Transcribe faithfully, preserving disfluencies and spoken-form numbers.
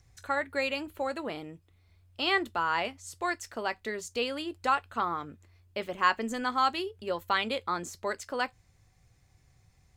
card grading for the win, and by sports collectors daily dot com. If it happens in the hobby, you'll find it on Sports Collect.